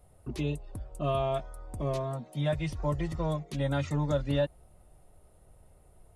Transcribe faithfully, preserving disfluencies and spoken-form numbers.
कि किया की स्पोर्टेज को लेना शुरू कर दिया।